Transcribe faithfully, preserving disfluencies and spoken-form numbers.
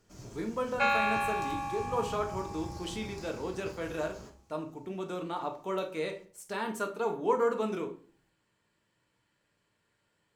Wimbledon finals ಅಲ್ಲಿ ಗೆಲ್ಲೋ shot ಹೊಡೆದು ಖುಷಿಲಿದ್ದ Roger Federer ತಮ್ಮ ಕುಟುಂಬದವ್ರನ್ನ ಅಪ್ಕೊಳ್ಳಕ್ಕೆ ಸ್ಟ್ಯಾಂಡ್ಸ್ ಹತ್ರ ಓಡೋಡ್ ಬಂದ್ರು.